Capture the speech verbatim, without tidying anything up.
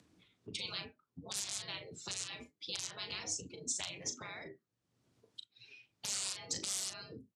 between like one and five p.m. I guess you can say this prayer. And um,